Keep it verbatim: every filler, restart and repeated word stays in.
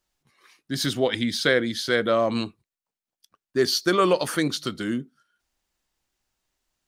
This is what he said. He said, um, there's still a lot of things to do.